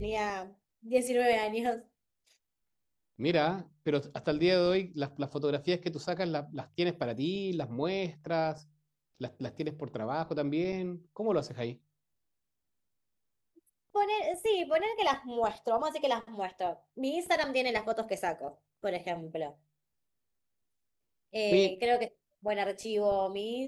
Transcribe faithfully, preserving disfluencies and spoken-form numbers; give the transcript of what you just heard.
Tenía diecinueve años. Mira, pero hasta el día de hoy las, las fotografías que tú sacas las, las tienes para ti, las muestras, las, las tienes por trabajo también. ¿Cómo lo haces ahí? Poner, sí, poner que las muestro, vamos a decir que las muestro. Mi Instagram tiene las fotos que saco, por ejemplo. Eh, Oye, creo que es un buen archivo. Mi